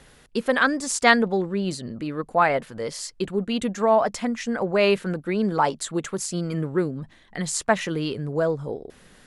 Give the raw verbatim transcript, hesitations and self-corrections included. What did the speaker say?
If an understandable reason be required for this, it would be to draw attention away from the green lights which were seen in the room, and especially in the well hole.